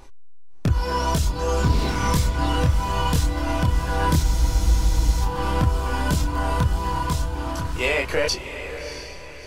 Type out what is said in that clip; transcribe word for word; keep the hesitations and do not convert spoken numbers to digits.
Yeah, Cratchit.